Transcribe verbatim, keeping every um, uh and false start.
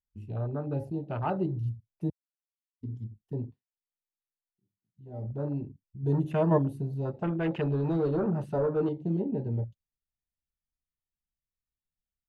Yalandan dersin iptal. Hadi gittin gittin. Ya ben beni çağırmamışsınız zaten. Ben kendiliğinden geliyorum. Hesaba beni eklemeyin ne demek?